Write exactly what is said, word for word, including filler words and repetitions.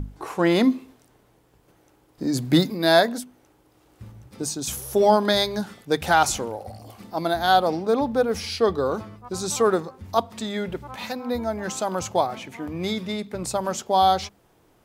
cream, these beaten eggs. This is forming the casserole. I'm gonna add a little bit of sugar. This is sort of up to you depending on your summer squash. If you're knee deep in summer squash,